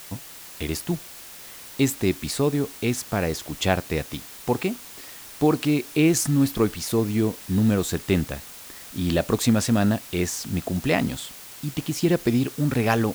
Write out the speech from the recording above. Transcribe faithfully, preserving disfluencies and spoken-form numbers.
¿no? Eres tú. Este episodio es para escucharte a ti. ¿Por qué? Porque es nuestro episodio número setenta y la próxima semana es mi cumpleaños. Y te quisiera pedir un regalo